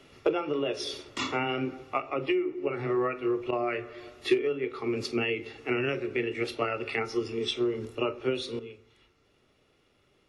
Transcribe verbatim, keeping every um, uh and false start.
But nonetheless, um, I, I do want to have a right to reply to earlier comments made, and I know they've been addressed by other councillors in this room, but I personally